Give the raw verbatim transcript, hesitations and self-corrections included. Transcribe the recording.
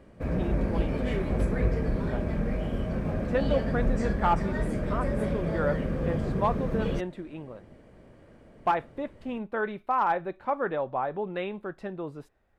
Tyndall printed his copies in continental Europe and smuggled them into England. By fifteen thirty-five, the Coverdale Bible, named for Tyndall's estate,